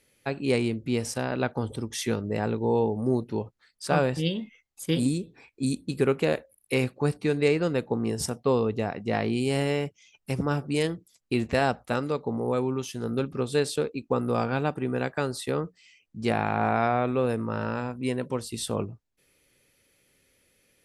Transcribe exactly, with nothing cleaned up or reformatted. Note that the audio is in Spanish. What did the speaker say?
y ahí empieza la construcción de algo mutuo, Ok, ¿sabes? sí, Y, y, y creo que es cuestión de ahí donde comienza todo, ya, ya ahí es, es más bien irte adaptando a cómo va evolucionando el proceso y cuando hagas la primera canción, ya lo demás viene por sí solo.